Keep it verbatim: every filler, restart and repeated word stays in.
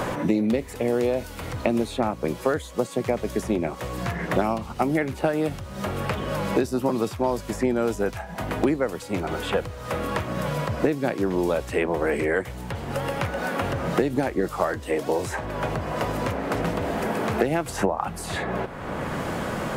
the mix area, and the shopping. First, let's check out the casino. Now, I'm here to tell you, this is one of the smallest casinos that we've ever seen on a ship. They've got your roulette table right here. They've got your card tables. They have slots.